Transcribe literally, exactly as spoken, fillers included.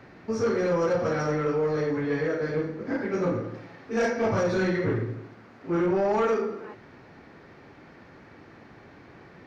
മുസ്ലിമിന് ഓരോ പരാതികൾ ഓൺലൈൻ വഴിയായി എല്ലാവരും ഒക്കെ കിട്ടുന്നുണ്ട്. ഇതൊക്കെ പരിശോധിക്കപ്പെടും. ഒരുപാട്